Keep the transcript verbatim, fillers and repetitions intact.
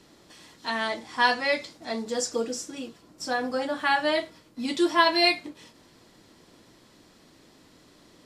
and have it and just go to sleep. So I'm going to have it. You too have it.